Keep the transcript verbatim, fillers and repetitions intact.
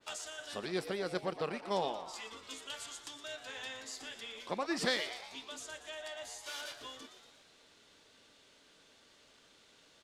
Sonido Estrellas de Puerto Rico. ¿Cómo dice?